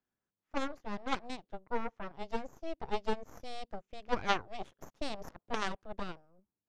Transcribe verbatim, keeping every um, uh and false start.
Firms will not need to go from agency to agency to figure out which schemes apply to them.